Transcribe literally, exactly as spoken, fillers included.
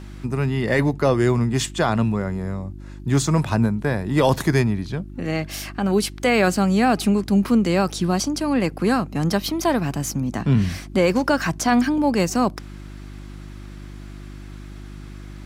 들은 이 애국가 외우는 게 쉽지 않은 모양이에요. 뉴스는 봤는데 이게 어떻게 된 일이죠? 네, 한 오십 대 여성이요. 중국 동포인데요. 기화 신청을 냈고요. 면접 심사를 받았습니다. 음. 네, 애국가 가창 항목에서